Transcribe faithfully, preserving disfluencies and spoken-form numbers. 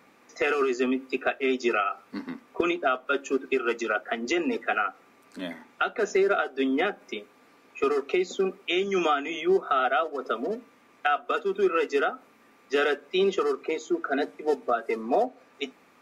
terrorism tika ejira kuni dhaabbachuutu irra jira kan jenne kana akka seera addunyaatti shororkeessuun eenyumaaniyyuu haaraa watamu dhaabbatuutu irra jira jarattiin shororkeessuu kanatti bobbaate immoo